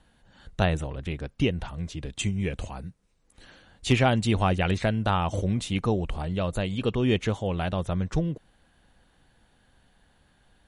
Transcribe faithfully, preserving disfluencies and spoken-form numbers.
带走了这个殿堂级的军乐团。其实按计划，亚历山大红旗歌舞团要在一个多月之后来到咱们中国。